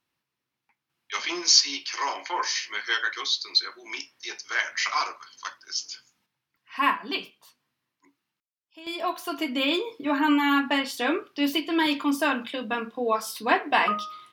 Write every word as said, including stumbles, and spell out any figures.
Jag finns i Kramfors med Höga Kusten, så jag bor mitt i ett världsarv faktiskt. Härligt! Hej också till dig, Johanna Bergström. Du sitter med i koncernklubben på Swedbank.